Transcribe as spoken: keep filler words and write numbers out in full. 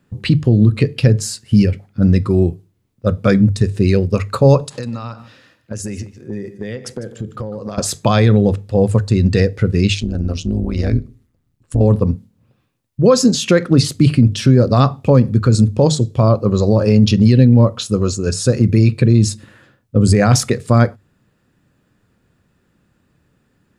People look at kids here and they go, they're bound to fail. They're caught in that, as they, the, the experts would call it, that spiral of poverty and deprivation, and there's no way out for them. Wasn't strictly speaking true at that point, because in Postle Park there was a lot of engineering works, there was the city bakeries, there was the Ascot factory.